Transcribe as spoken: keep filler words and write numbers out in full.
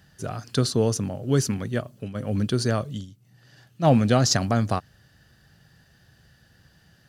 啊，就说什么为什么要我们我们就是要一，那我们就要想办法